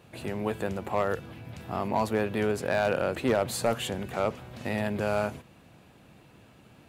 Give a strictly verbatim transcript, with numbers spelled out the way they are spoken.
within the part. Um, all we had to do is add a P O B suction cup and uh,